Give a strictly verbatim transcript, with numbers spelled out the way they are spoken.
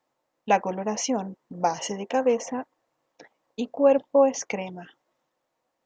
La coloración base de cabeza y cuerpo es crema.